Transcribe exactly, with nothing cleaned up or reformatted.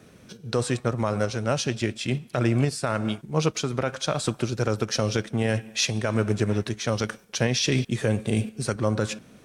dosyć normalne, że nasze dzieci, ale i my sami, może przez brak czasu, którzy teraz do książek nie sięgamy, będziemy do tych książek częściej i chętniej zaglądać.